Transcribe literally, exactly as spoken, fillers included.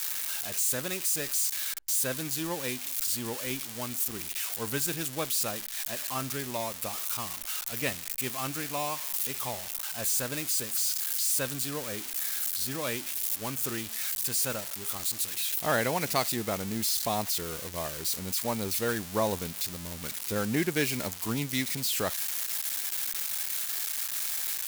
at seven eight six, seven zero eight, zero eight one three or visit his website at andre law dot com. Again, give Andre Law a call at seven eight six, seven zero eight, zero eight one three to set up your consultation. All right, I want to talk to you about a new sponsor of ours, and it's one that is very relevant to the moment. They're a new division of Greenview Construction.